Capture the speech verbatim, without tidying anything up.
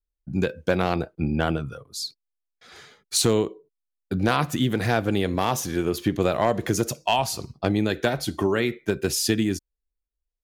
been on none of those. So not to even have any animosity to those people that are, because that's awesome. I mean, like, that's great that the city is